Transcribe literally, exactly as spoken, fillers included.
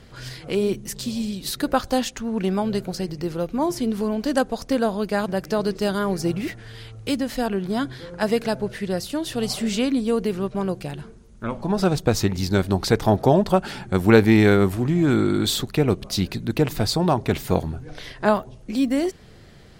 Et ce, qui, ce que partagent tous les membres des conseils de développement, c'est une volonté d'apporter leur regard d'acteurs de terrain aux élus et de faire le lien avec la population sur les sujets liés au développement local. Alors comment ça va se passer le dix-neuf ? Donc cette rencontre, vous l'avez euh, voulu euh, sous quelle optique ? De quelle façon ? Dans quelle forme ? Alors l'idée,